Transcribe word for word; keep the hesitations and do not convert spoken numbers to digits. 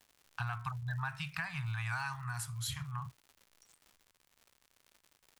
a la problemática y le da una solución, ¿no?